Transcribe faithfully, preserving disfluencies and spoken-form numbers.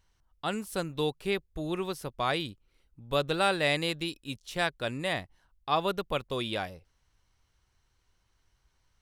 अनसंदोखे पूर्व सपाही बदला लैने दी इच्छेआ कन्नै अवध परतोई आए।